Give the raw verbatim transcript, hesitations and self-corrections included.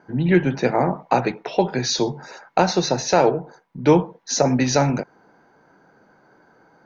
Milieu de terrain avec Progresso Associação do Sambizanga.